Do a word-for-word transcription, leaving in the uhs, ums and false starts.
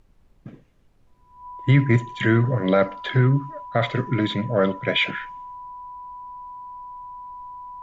He withdrew on lap two after losing oil pressure.